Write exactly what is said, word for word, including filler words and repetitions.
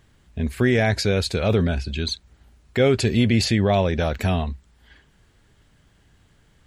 and free access to other messages, go to e b c raleigh dot com.